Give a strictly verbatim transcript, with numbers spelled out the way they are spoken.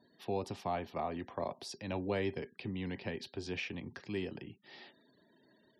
four to five value props in a way that communicates positioning clearly.